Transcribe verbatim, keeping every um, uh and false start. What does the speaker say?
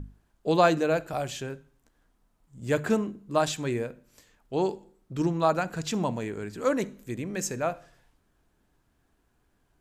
olaylara karşı yakınlaşmayı, o durumlardan kaçınmamayı öğretir. Örnek vereyim, mesela